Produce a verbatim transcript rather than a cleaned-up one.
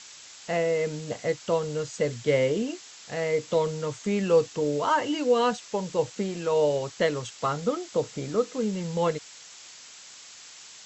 ε, ε, τον Σεργέη, ε, τον φίλο του, α, λίγο άσπονδο φίλο τέλος πάντων, το φίλο του, είναι η μόνη